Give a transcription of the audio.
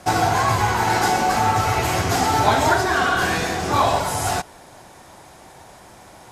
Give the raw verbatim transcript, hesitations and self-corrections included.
One more time. Pulse.